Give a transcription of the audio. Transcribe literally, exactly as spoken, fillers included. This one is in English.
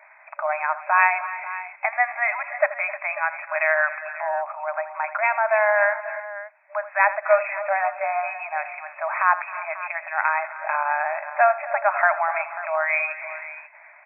going outside. And then the, it was just a big thing on Twitter. People who were like, my grandmother was at the grocery store that day. You know, she was so happy. She had tears in her eyes. Uh, so it's just like a heartwarming story.